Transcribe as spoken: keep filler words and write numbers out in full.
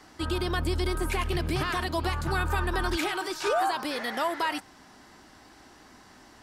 Getting my dividends and stacking a bit. Gotta go back to where I'm from to mentally handle this shit. Cause I've been to nobody.